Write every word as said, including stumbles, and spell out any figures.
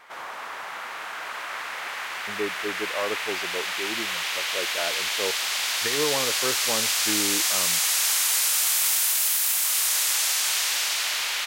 And they, they did articles about dating and stuff like that. And so they were one of the first ones to um,